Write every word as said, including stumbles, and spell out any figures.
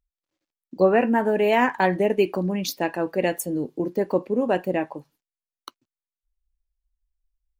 Gobernadorea Alderdi Komunistak aukeratzen du urte kopuru baterako.